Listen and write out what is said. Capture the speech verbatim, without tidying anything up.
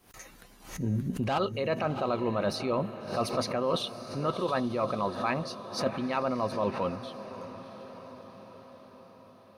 Dalt era tanta l'aglomeració que els pescadors, no trobant lloc en els bancs, s'apinyaven en els balcons.